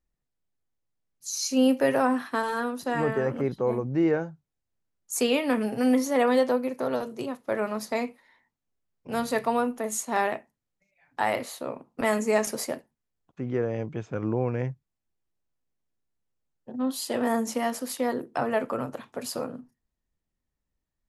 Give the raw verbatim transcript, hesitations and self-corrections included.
Sí, pero ajá, o No sea, tienes que no ir todos sé. los días. Sí, no, no necesariamente tengo que ir todos los días, pero no sé, no sé cómo empezar a eso. Me da ansiedad social. Si quieres, empieza el lunes. No sé, me da ansiedad social hablar con otras personas.